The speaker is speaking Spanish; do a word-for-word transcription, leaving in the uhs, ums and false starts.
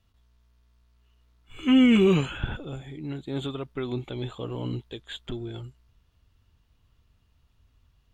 Ay, ¿no tienes otra pregunta mejor o un texto, weón?